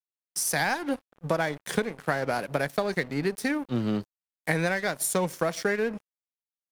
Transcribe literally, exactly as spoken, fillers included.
sad, but I couldn't cry about it. But I felt like I needed to. Mm-hmm. And then I got so frustrated